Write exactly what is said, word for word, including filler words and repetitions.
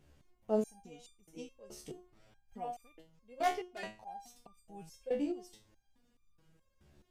percentage is equals to profit divided by cost of goods produced.